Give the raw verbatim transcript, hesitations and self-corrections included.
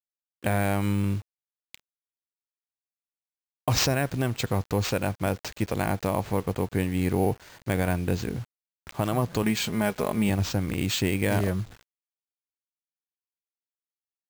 Um, a szerep nem csak attól szerep, mert kitalálta a forgatókönyvíró, meg a rendező, hanem attól is, mert a, milyen a személyisége. Igen.